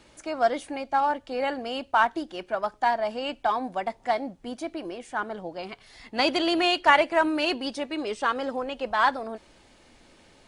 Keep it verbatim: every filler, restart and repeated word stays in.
के वरिष्ठ नेता और केरल में पार्टी के प्रवक्ता रहे टॉम वडक्कन बीजेपी में शामिल हो गए हैं। नई दिल्ली में एक कार्यक्रम में बीजेपी में शामिल होने के बाद उन्होंने